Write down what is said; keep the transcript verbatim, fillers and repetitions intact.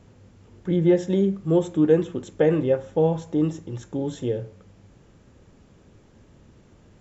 previously most students would spend their four stints in schools here